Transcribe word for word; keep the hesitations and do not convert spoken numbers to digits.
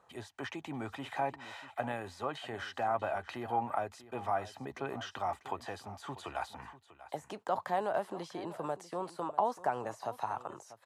ist, besteht die Möglichkeit, eine solche Sterbeerklärung als Beweismittel in Strafprozessen zuzulassen. Es gibt auch keine öffentliche Information zum Ausgang des Verfahrens.